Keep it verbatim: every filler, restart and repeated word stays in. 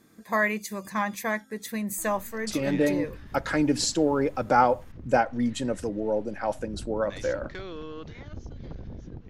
party to a contract between Selfridge and Dew. A kind of story about that region of the world and how things were up nice there.